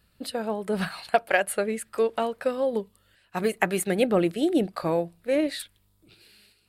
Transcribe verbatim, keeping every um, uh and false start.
Čo holdoval na pracovisku alkoholu? Aby, aby sme neboli výnimkou, vieš?